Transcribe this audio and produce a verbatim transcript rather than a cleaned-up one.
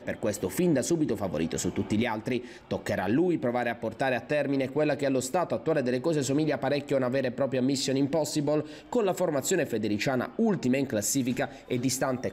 Per questo, fin da subito favorito su tutti gli altri, toccherà a lui provare a portare a termine quella che allo stato attuale delle cose somiglia parecchio a una vera e propria mission impossible, con la formazione federiciana ultima in classifica e distante